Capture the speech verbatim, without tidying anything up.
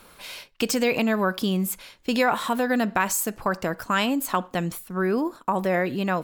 get to their inner workings, figure out how they're going to best support their clients, help them through all their, you know,